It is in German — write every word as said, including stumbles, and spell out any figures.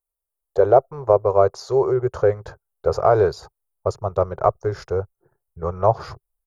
Der Lappen war bereits so ölgetränkt, dass alles, was man damit abwischte, nur noch